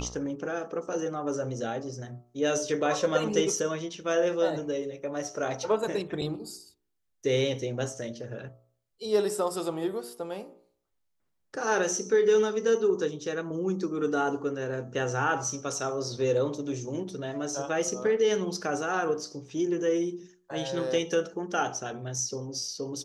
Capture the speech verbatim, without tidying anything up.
também para fazer novas amizades, né? E as de baixa manutenção a gente vai levando é. daí, né? Que é mais prático. Você tem primos? Tem, tem bastante. Uhum. E eles são seus amigos também? Cara, se perdeu na vida adulta. A gente era muito grudado quando era piazado, assim, passava os verão tudo junto, né? Mas ah, vai ah. se perdendo. Uns casaram, outros com filho, daí a é... gente não tem tanto contato, sabe? Mas somos, somos